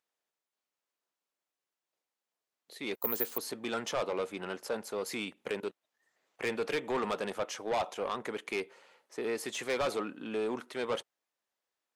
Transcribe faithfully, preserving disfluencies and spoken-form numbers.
Sì, è come se fosse bilanciato alla fine, nel senso, sì, prendo, prendo tre gol ma te ne faccio quattro, anche perché se, se ci fai caso le ultime partite